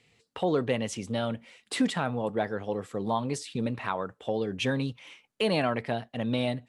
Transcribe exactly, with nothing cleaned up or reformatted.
Polar Ben, as he's known, two-time world record holder for longest human-powered polar journey in Antarctica, and a man